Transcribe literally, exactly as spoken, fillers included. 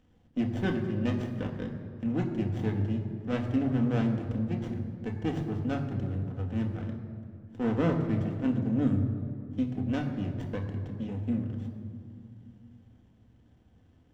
The absurdity makes nothing, and with the absurdity lies the overlying conviction that this was not the doing of a vampire. For of all creatures under the moon, he could not be expected to be a humorist.